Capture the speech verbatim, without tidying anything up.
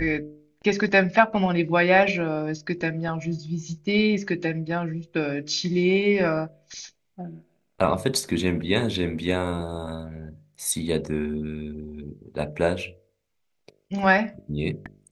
Euh, Qu'est-ce que tu aimes faire pendant les voyages? euh, Est-ce que tu aimes bien juste visiter? Est-ce que tu aimes bien juste euh, chiller? euh, euh, Alors, en fait, ce que j'aime bien, j'aime bien s'il y a de la plage. Ouais.